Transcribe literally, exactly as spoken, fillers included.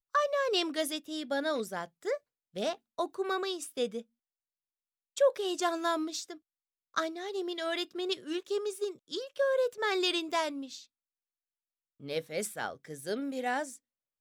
Anneannem gazeteyi bana uzattı ve okumamı istedi. Çok heyecanlanmıştım. Anneannemin öğretmeni ülkemizin ilk öğretmenlerindenmiş. Nefes al kızım biraz.